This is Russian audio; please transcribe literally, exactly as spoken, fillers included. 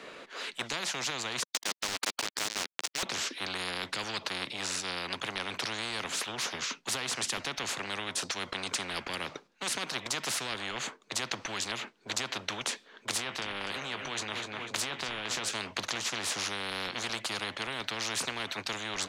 И дальше уже зависит от того, какой канал смотришь или кого ты из, например, интервьюеров слушаешь. В зависимости от этого формируется твой понятийный аппарат. Ну смотри, где-то Соловьев, где-то Познер, где-то Дудь, где-то не Познер, где-то сейчас вон подключились уже великие рэперы, тоже снимают интервью